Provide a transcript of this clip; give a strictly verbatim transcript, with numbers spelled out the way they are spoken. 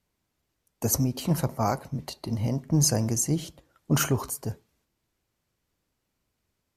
Das Mädchen verbarg mit den Händen sein Gesicht und schluchzte.